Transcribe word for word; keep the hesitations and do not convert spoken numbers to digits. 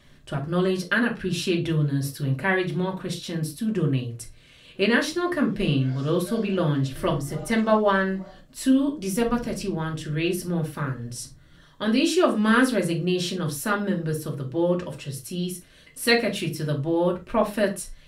to acknowledge and appreciate donors to encourage more Christians to donate. A national campaign will also be launched from September first to December thirty-first to raise more funds. On the issue of mass resignation of some members of the Board of Trustees, Secretary to the Board, Prophet